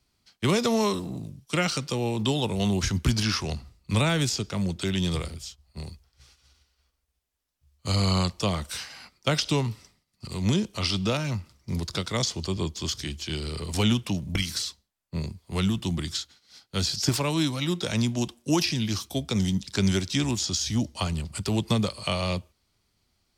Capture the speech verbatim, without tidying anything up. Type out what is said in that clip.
И поэтому крах этого доллара, он, в общем, предрешен. Нравится кому-то или не нравится. Вот. А, так. так что мы ожидаем вот как раз вот эту, так сказать, валюту БРИКС. Вот, валюту БРИКС. Цифровые валюты, они будут очень легко конвертироваться с юанем. Это вот надо